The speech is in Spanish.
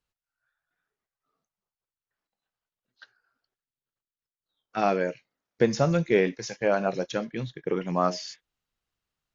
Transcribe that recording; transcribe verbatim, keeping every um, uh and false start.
A ver, pensando en que el P S G va a ganar la Champions, que creo que es lo más